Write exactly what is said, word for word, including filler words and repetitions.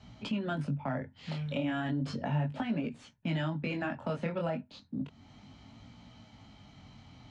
eighteen months apart, mm-hmm. and uh, playmates, you know, being that close. They were like